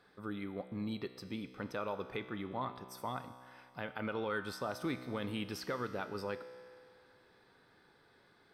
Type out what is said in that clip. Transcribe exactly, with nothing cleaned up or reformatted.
whatever you need it to be. Print out all the paper you want. It's fine. I, I met a lawyer just last week when he discovered that was like,